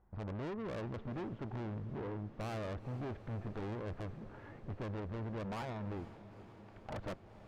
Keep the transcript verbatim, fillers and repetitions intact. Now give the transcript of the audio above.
Så det lukket, og ikke var smidt ud, så kunne øh, bare også nu spille tilbage, og så i stedet for det der mejeranlæg. Og så